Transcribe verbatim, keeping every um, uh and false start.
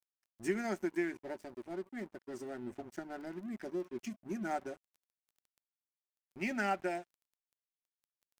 девяносто девять процентов аритмии, так называемые функциональные аритмии, которые учить не надо. Не надо.